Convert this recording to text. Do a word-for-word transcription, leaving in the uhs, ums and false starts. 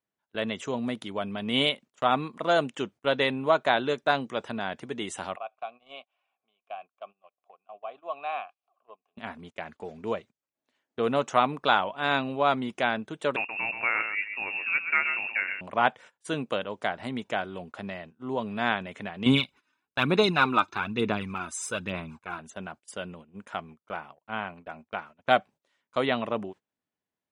และในช่วงไม่กี่วันมานี้ทรัมป์เริ่มจุดประเด็นว่าการเลือกตั้งประธานาธิบดีสหรัฐครั้งนี้มีการกำหนดผลเอาไว้ล่วงหน้ารวมถึงอาจมีการโกงด้วยโดนัลด์ทรัมป์กล่าวอ้างว่ามีการทุจริตของรัฐซึ่งเปิดโอกาสให้มีการลงคะแนนล่วงหน้าในขณะนี้แต่ไม่ได้นำหลักฐานใดๆมาแสดงการสนับสนุนคำกล่าวอ้างดังกล่าวนะครับเขายังระบุ